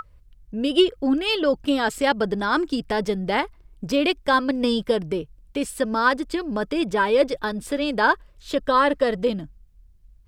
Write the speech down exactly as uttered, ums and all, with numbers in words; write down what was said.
मिगी उ'नें लोकें आसेआ बदनाम कीता जंदा ऐ जेह्ड़े कम्म नेईं करदे ते समाज च मते जायज अनसरें दा शकार करदे न।